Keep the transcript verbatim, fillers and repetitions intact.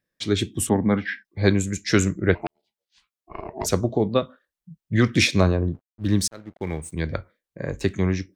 karşılaşıp bu sorunları henüz bir çözüm üretmek. Mesela bu konuda yurt dışından yani bilimsel bir konu olsun ya da e, teknolojik